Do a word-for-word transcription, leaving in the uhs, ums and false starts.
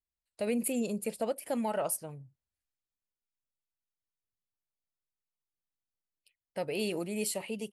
طب انتي انتي ارتبطتي كام مرة اصلا؟ طب ايه، قولي لي اشرحي لي